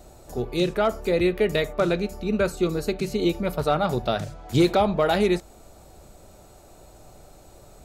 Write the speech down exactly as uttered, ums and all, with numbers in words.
को aircraft carrier के deck पर लगी तीन रस्सियों में से किसी एक में फंसाना होता है। ये काम बड़ा ही